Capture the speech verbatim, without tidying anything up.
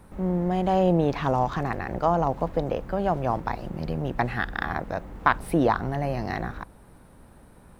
ไม่ได้มีทะเลาะขนาดนั้นก็เราก็เป็นเด็กก็ยอมๆไปไม่ได้มีปัญหาแบบปากเสียงอะไรอย่างนั้นนะคะ